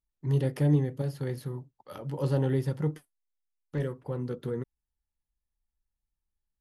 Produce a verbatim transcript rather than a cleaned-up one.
Mira que a mí me pasó eso, ah, o sea, no lo hice a propósito, pero cuando tuve mi